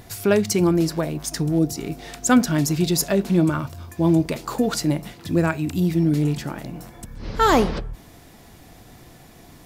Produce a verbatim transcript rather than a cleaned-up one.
floating on these waves towards you. Sometimes if you just open your mouth, one will get caught in it without you even really trying. Hi.